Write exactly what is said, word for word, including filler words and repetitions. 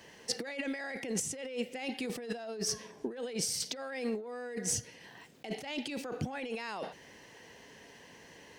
Great American City, thank you for those really stirring words, and thank you for pointing out